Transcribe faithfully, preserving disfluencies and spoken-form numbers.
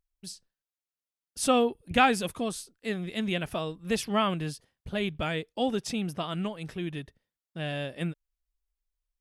So, guys, of course, in in the N F L, this round is played by all the teams that are not included uh, in